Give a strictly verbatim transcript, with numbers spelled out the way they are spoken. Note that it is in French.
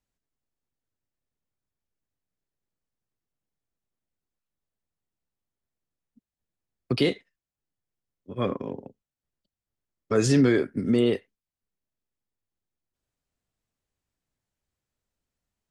Ok. Euh, Vas-y, me, mais